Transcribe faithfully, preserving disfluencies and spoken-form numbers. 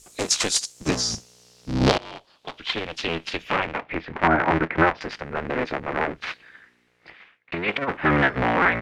it's just this more opportunity to find that peace and quiet on the canal system than there is on the roads. Can you do a permanent mooring